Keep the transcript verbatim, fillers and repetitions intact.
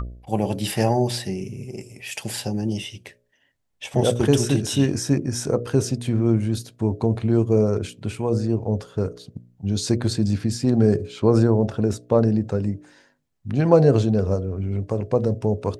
pour leurs différences et je trouve ça magnifique. Je Et pense que après, tout est c'est, c'est, dit. c'est- c'est- après, si tu veux, juste pour conclure, euh, ch- de choisir entre, je sais que c'est difficile, mais choisir entre l'Espagne et l'Italie, d'une manière générale, je ne parle pas d'un point en particulier.